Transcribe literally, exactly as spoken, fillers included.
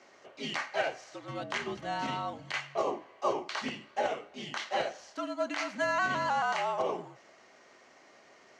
E S. Turn on the doodles now. O O D L E S. Turn on the doodles now.